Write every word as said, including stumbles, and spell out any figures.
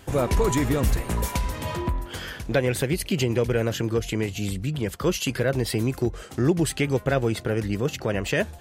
Po dziewiątej. Daniel Sawicki, dzień dobry. A naszym gościem jest dziś Zbigniew Kościk, radny sejmiku lubuskiego Prawo i Sprawiedliwość. Kłaniam się.